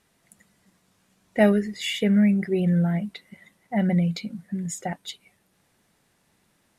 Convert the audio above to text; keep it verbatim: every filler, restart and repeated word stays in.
There was a shimmering green light emanating from the statue.